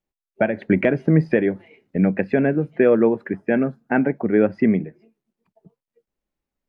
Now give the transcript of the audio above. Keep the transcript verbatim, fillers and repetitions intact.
Para explicar este misterio, en ocasiones los teólogos cristianos han recurrido a símiles.